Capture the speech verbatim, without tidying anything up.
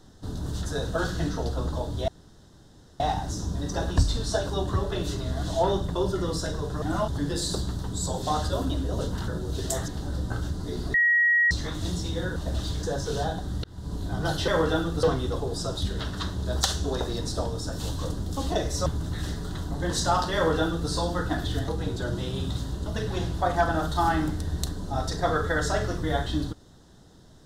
It's a birth control pill called gas, and it's got these two cyclopropanes in here, and all of, both of those cyclopropanes through this sulfoxone inhibitor, which is treatments here, excess of that. I'm not sure we're done with the showing you the whole substrate. That's the way they install the cyclopropane. Okay, so we're going to stop there. We're done with the sulfur chemistry. Propanes are made. I don't think we quite have enough time uh, to cover paracyclic reactions.